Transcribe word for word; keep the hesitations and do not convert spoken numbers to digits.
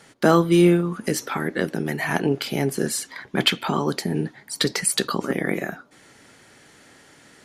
Bellevue is part of the Manhattan, Kansas Metropolitan Statistical Area.